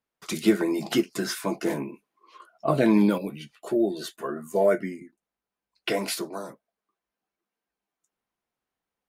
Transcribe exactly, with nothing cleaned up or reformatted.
to give, and you get this fucking, I don't even know what you'd call this, bro, vibey gangster rap.